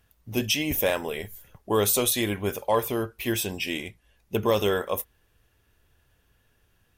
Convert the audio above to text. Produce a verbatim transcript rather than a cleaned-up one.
The Gee family were associated with Arthur Pearson Gee, the brother of